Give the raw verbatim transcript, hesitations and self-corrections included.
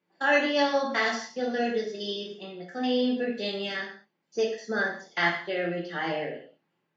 cardiovascular disease in McLean, Virginia, six months after retiring.